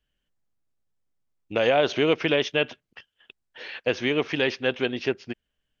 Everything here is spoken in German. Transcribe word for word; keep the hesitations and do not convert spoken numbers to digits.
Naja, es wäre vielleicht nett, es wäre vielleicht nett, wenn ich jetzt